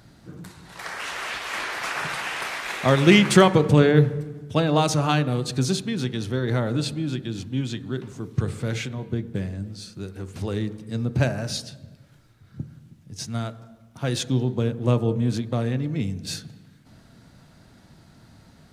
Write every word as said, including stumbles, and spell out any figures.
Our lead trumpet player, playing lots of high notes, because this music is very hard. This music is music written for professional big bands that have played in the past. It's not high school level music by any means.